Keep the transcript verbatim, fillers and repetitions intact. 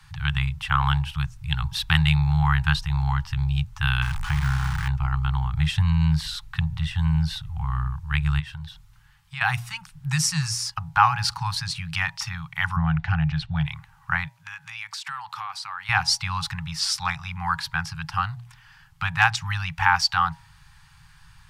Are they challenged with, you know, spending more, investing more to meet uh, higher environmental emissions conditions or regulations? Yeah, I think this is about as close as you get to everyone kind of just winning, right? The, the external costs are, yeah, steel is going to be slightly more expensive a ton, but that's really passed on.